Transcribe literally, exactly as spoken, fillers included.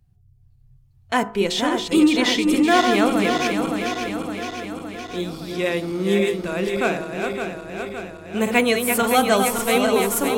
Опешил и нерешительно обнял девушку. «Я не Виталька». Наконец совладал со своим голосом